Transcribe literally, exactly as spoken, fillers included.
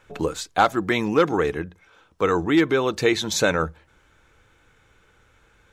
after being liberated, but a rehabilitation center